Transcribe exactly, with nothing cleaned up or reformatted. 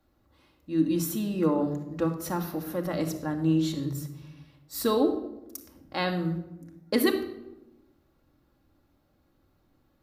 you, you see your doctor for further explanations. So, um, is it